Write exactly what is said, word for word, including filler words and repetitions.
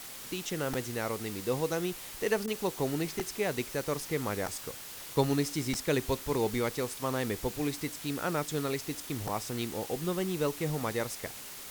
týčená medzinárodnými dohodami, teda vzniklo komunistické a diktatorské Maďarsko. Komunisti získali podporu obyvateľstva najmä populistickým a nacionalistickým hlásaním o obnovení Veľkého Maďarska.